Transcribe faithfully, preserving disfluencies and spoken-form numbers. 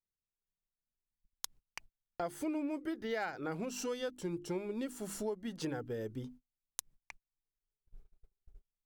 Afunumu bi deɛ a n'ahosuo yɛ tuntum ne fufuo bi gyina baabi.